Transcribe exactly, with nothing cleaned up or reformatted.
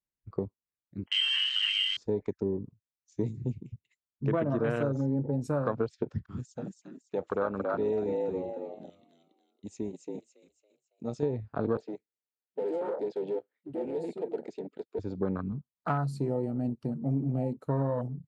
Co en sé que tú sí, que tú Bueno, esa es muy quieras bien pensada. comprar ciertas cosas y se aprueban un crédito y y sí, no sé, algo así. Por eso pienso yo. Y un médico porque siempre, pues, es bueno, ¿no? Ah, sí, obviamente. Un médico